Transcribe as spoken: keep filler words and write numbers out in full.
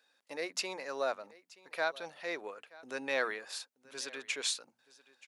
In eighteen eleven, the Captain Heywood, the Nereus, visited Tristan.